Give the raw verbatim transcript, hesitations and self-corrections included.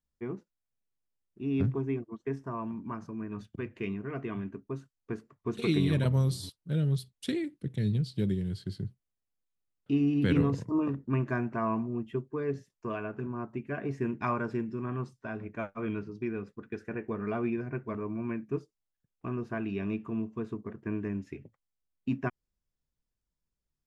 Y ¿Mm? pues digamos que estaba más o menos pequeño, relativamente pues, pues, pues Sí, pequeño. éramos, éramos, sí, pequeños, yo diría, sí, sí. Y, y no sé, Pero me, me encantaba mucho pues toda la temática y sien- ahora siento una nostalgia viendo esos videos porque es que recuerdo la vida, recuerdo momentos cuando salían y cómo fue súper tendencia. Y